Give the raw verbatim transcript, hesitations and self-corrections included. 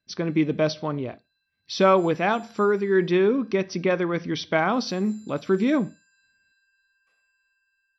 It's going to be the best one yet. So without further ado, get together with your spouse and let's review.